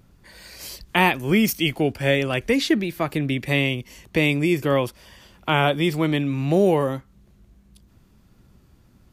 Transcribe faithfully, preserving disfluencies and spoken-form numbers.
at least equal pay. Like, they should be fucking be paying, paying these girls, uh, these women more